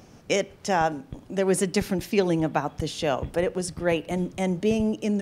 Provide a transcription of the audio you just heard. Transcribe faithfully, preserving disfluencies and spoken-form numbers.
it um, there was a different feeling about the show, but it was great. And, and being in